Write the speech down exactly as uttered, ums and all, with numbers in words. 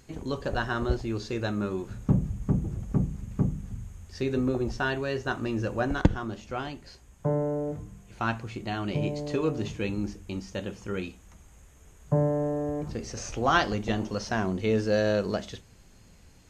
Look at the hammers, you'll see them move. See them moving sideways? That means that when that hammer strikes, if I push it down, it hits two of the strings instead of three. So it's a slightly gentler sound. Here's a, let's just